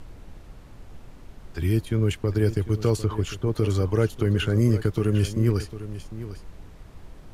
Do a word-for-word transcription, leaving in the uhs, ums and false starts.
Третью ночь подряд я пытался хоть что-то разобрать в той мешанине, которая мне снилась.